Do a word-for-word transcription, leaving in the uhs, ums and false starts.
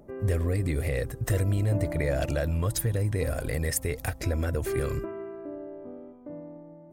The Radiohead terminan de crear la atmósfera ideal en este aclamado film.